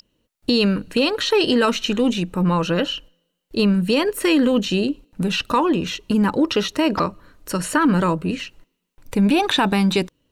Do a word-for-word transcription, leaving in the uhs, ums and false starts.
Im większej ilości ludzi pomożesz, im więcej ludzi wyszkolisz i nauczysz tego, co sam robisz, tym większa będzie